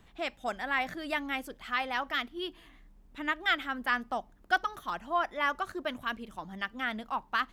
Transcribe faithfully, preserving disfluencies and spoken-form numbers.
เหตุผลอะไรคือยังไงสุดท้ายแล้วการที่พนักงานทำจานตกก็ต้องขอโทษแล้วก็คือเป็นความผิดของพนักงานนึกออกปะ